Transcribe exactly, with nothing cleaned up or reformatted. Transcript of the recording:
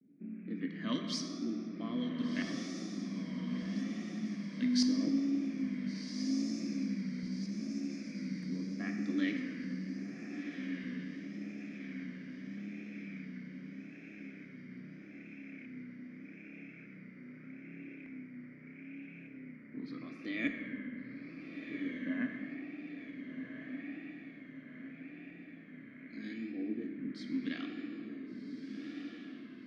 If it helps, follow the path. Like so. Work back the leg. Pulls it off there. Like that. And hold it and smooth it out.